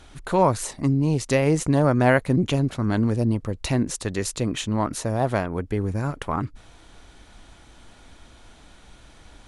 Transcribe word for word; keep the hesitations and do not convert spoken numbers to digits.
Of course, in these days, no American gentleman with any pretense to distinction whatsoever would be without one.